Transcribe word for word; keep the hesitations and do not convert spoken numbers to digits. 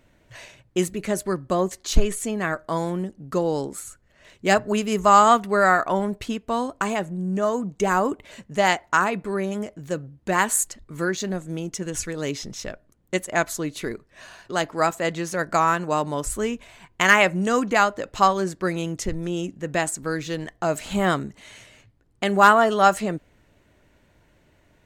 is because we're both chasing our own goals. Yep, we've evolved. We're our own people. I have no doubt that I bring the best version of me to this relationship. It's absolutely true. Like rough edges are gone, well, mostly. And I have no doubt that Paul is bringing to me the best version of him. And while I love him,